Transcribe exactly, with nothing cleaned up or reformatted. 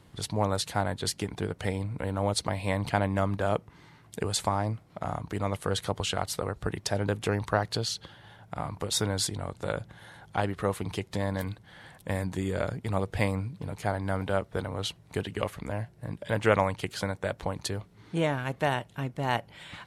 just more or less kind of just getting through the pain. You know, once my hand kind of numbed up, it was fine. Um, being on the first couple shots that were pretty tentative during practice. Um, but as soon as, you know, the ibuprofen kicked in and and the uh, you know the pain you know kind of numbed up, then it was good to go from there. And, and adrenaline kicks in at that point too. Yeah, I bet. I bet.